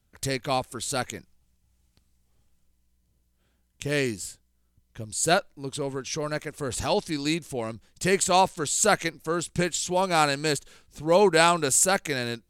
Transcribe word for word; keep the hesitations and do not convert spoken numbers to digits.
take off for second. Kays comes set, looks over at Shornack at first. Healthy lead for him. Takes off for second. First pitch swung on and missed. Throw down to second, and it